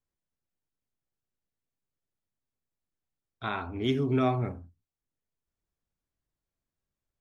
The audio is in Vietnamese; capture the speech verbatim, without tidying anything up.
À, nghỉ hưu non à?